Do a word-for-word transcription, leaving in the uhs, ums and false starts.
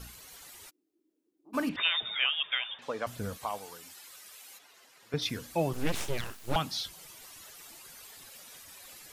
How many times played up to their power rating this year? Oh, this year once.